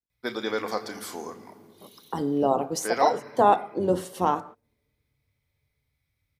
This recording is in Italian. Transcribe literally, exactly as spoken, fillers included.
Credo di averlo fatto in forno. Allora, questa Però volta l'ho fatto